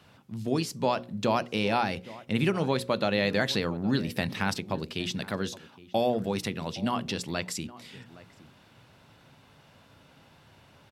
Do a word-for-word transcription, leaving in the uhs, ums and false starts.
voicebot dot A I. And if you don't know voicebot dot A I, they're actually a really fantastic publication that covers all voice technology, not just Lexi.